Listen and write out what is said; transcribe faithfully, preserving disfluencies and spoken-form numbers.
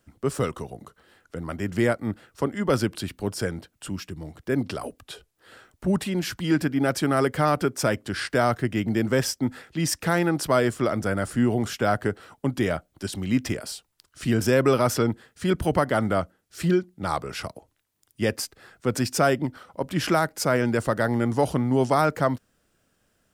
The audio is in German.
Bevölkerung, wenn man den Werten von über siebzig Prozent Zustimmung denn glaubt. Putin spielte die nationale Karte, zeigte Stärke gegen den Westen, ließ keinen Zweifel an seiner Führungsstärke und der des Militärs. Viel Säbelrasseln, viel Propaganda, viel Nabelschau. Jetzt wird sich zeigen, ob die Schlagzeilen der vergangenen Wochen nur Wahlkampf